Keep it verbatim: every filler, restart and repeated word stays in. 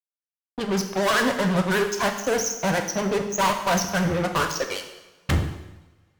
He was born in LaRue, Texas, and attended Southwestern University.